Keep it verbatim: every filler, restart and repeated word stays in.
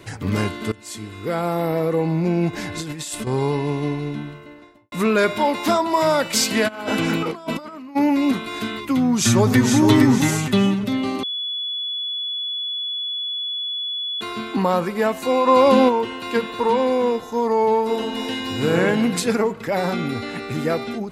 με το τσιγάρο μου σβηστό. Βλέπω τα μάξια να περνούν τους οδηγούς, μα διαφορώ και προχωρώ, δεν ξέρω καν για που